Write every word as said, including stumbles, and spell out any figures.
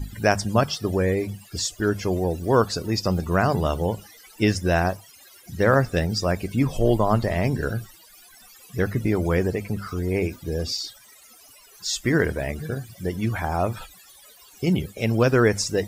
that's much the way the spiritual world works, at least on the ground level, is that there are things like if you hold on to anger, there could be a way that it can create this spirit of anger that you have in you. And whether it's that